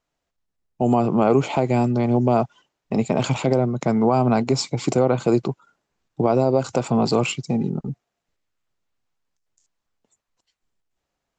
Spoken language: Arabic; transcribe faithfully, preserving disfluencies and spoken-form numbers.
هما ما قالوش حاجة عنه يعني هما. يعني كان آخر حاجة لما كان وقع من على الجسر كان في طيارة أخدته، وبعدها بقى اختفى ما ظهرش تاني.